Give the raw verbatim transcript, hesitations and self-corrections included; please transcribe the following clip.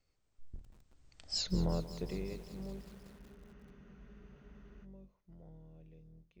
смотреть мультфильм самых маленьких